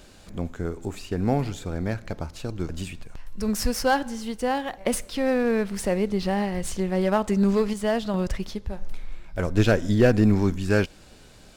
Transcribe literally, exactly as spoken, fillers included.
Donc euh, officiellement, je serai maire qu'à partir de dix-huit heures. Donc ce soir, dix-huit heures, est-ce que vous savez déjà s'il va y avoir des nouveaux visages dans votre équipe ? Alors déjà, il y a des nouveaux visages.